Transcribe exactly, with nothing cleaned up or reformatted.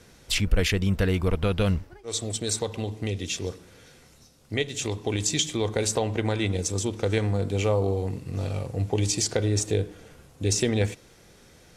și președintele Igor Dodon. Vreau să mulțumesc foarte mult medicilor, medicilor, polițiștilor care stau în prima linie. Ați văzut că avem deja o, un polițist care este de asemenea